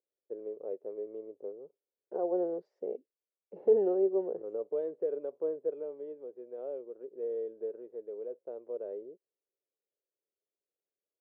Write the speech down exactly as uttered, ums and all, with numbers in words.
El mismo, ahí también mimitoso. Ah, bueno, no sé. No digo más. No, no pueden ser, no pueden ser lo mismo. Si es nada del de, de Ruiz, el de Abuela están por ahí.